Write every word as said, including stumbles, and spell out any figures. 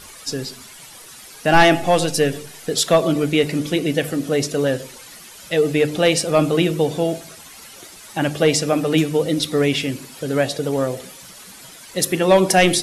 then I am positive that Scotland would be a completely different place to live. It would be a place of unbelievable hope and a place of unbelievable inspiration for the rest of the world. It's been a long time